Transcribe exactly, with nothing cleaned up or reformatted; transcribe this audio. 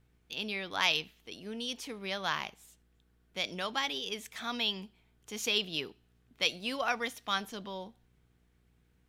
in your life that you need to realize that nobody is coming to save you, that you are responsible